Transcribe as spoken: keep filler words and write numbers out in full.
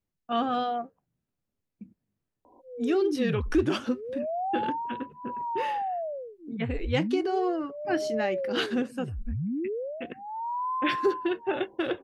ああ。よんじゅうろくど。や火傷はしないか。さすがに。